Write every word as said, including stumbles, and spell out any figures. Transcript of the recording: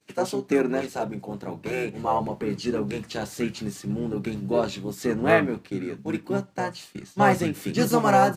que tá solteiro, né? Quem sabe encontra alguém, uma alma perdida, alguém que te aceite nesse mundo, alguém que goste de você, não é, meu querido? Por enquanto tá difícil. Mas enfim, Dia dos Namorados